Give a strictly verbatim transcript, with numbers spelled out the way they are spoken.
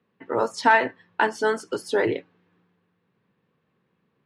Rothschild and Sons Australia.